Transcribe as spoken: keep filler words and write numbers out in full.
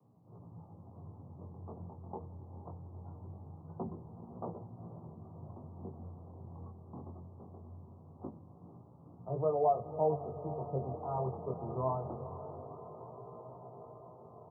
I've read a lot of posts of people taking hours to put these on.